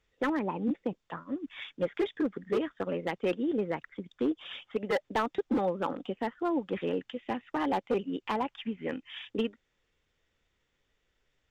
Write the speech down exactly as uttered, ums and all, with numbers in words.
à la mi-septembre. Mais ce que je peux vous dire sur les ateliers et les activités, c'est que de, dans toutes nos zones, que ça soit au grill, que ça soit à l'atelier, à la cuisine, les